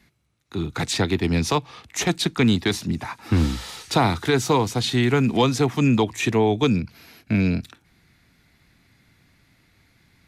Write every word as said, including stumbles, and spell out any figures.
그 같이 하게 되면서 최측근이 됐습니다. 음. 자, 그래서 사실은 원세훈 녹취록은 음,